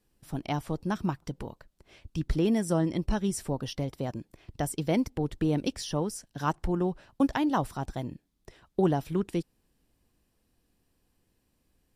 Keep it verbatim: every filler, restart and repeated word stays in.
von Erfurt nach Magdeburg. Die Pläne sollen in Paris vorgestellt werden. Das Event bot B M X-Shows, Radpolo und ein Laufradrennen. Olaf Ludwig